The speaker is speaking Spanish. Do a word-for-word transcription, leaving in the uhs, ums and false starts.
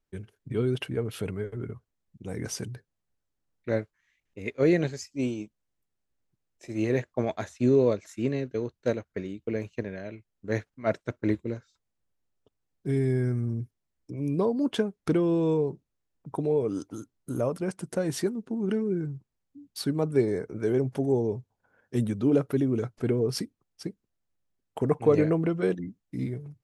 Bien. Yo de hecho ya me enfermé, pero nada que hacerle. Claro. Eh, oye, no sé si, si eres como asiduo al cine, te gustan las películas en general, ves hartas películas. Em, no muchas, pero como l- la otra vez te estaba diciendo un poco, creo que soy más de, de ver un poco en YouTube las películas, pero sí, sí, conozco varios Ya, nombres de peli y